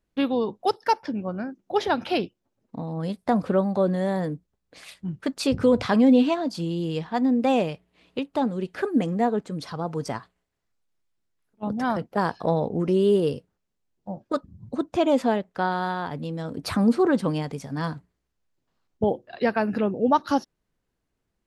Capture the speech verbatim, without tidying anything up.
그리고 꽃 같은 거는 꽃이랑 케이크. 어, 일단 그런 거는, 음. 그치, 그거 당연히 해야지. 하는데, 일단 우리 큰 맥락을 좀 잡아보자. 그러면 어떡할까? 어, 우리 어, 호, 호텔에서 할까? 아니면 장소를 정해야 되잖아. 뭐 약간 그런 오마카세